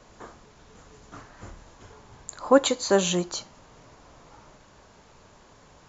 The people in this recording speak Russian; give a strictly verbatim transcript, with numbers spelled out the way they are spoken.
хочется жить